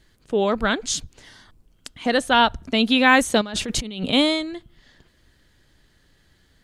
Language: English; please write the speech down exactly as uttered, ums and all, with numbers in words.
for brunch. Hit us up. Thank you guys so much for tuning in.